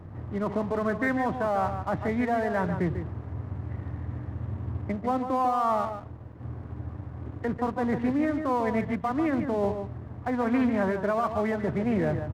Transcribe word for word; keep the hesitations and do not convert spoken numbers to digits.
y nos comprometemos a, a seguir adelante. En cuanto a el fortalecimiento en equipamiento, hay dos líneas de trabajo bien definidas.